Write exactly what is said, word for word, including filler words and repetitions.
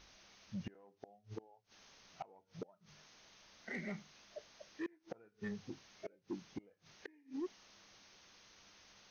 yo pongo a Bob Bunny para el simple, para el simple